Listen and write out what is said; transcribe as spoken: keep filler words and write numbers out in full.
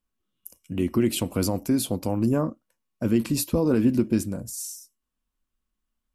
Les collections présentées sont en lien avec l'histoire de la ville de Pézenas.